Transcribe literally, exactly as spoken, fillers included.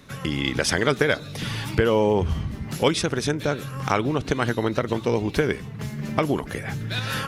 y la sangre altera. Pero hoy se presentan algunos temas que comentar con todos ustedes. Algunos quedan.